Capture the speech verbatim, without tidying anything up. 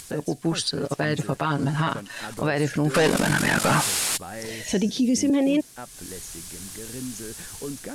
robust og hvad er det for barn, man har, og hvad er det for nogle forældre, man har med at gøre. Så de kigger simpelthen ind